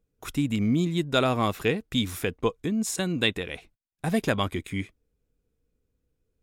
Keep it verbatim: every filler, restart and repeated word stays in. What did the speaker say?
coûter des milliers de dollars en frais, puis vous ne faites pas une scène d'intérêt. Avec la banque Q,